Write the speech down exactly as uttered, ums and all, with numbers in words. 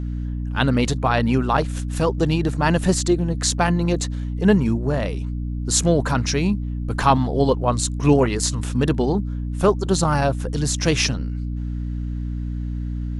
animated by a new life, felt the need of manifesting and expanding it in a new way. The small country, become all at once glorious and formidable, felt the desire for illustration.